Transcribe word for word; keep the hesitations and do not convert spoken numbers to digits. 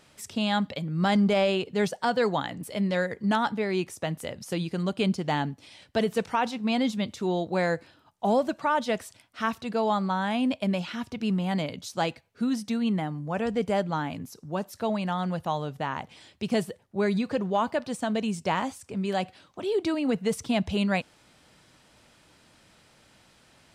Camp and Monday. There's other ones and they're not very expensive, so you can look into them. But it's a project management tool where all the projects have to go online and they have to be managed. Like, who's doing them? What are the deadlines? What's going on with all of that? Because where you could walk up to somebody's desk and be like, what are you doing with this campaign right now?